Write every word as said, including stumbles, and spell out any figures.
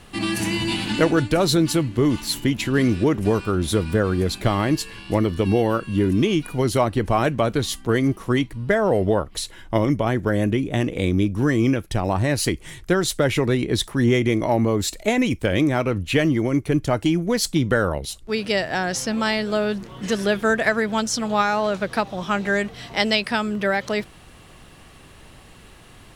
There were dozens of booths featuring woodworkers of various kinds. One of the more unique was occupied by the Spring Creek Barrel Works, owned by Randy and Amy Green of Tallahassee. Their specialty is creating almost anything out of genuine Kentucky whiskey barrels. We get a semi-load delivered every once in a while of a couple hundred, and they come directly